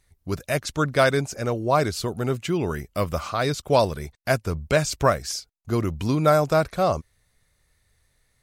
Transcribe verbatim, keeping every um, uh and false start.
With expert guidance and a wide assortment of jewelry of the highest quality at the best price. Go to Blue Nile dot com.